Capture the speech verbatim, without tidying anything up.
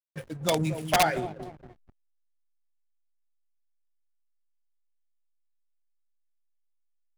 No, he fired.